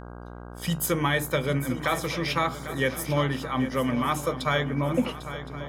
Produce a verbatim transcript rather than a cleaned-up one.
Vizemeisterin im klassischen Schach, jetzt neulich am German Master teilgenommen.